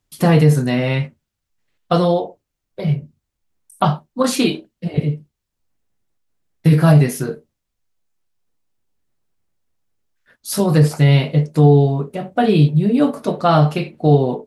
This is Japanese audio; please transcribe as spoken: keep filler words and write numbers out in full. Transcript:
きたいですね。あの、ええ、あ、もし、ええ、でかいです。そうですね。えっと、やっぱりニューヨークとか結構